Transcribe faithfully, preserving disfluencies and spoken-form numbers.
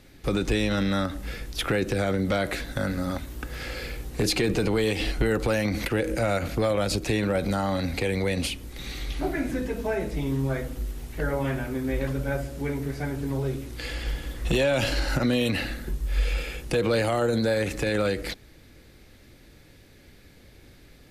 For the team, and uh, it's great to have him back, and uh, it's good that we we're playing great, uh, well as a team right now and getting wins. How big is it to play a team like Carolina? I mean, they have the best winning percentage in the league. Yeah, I mean, they play hard and they they like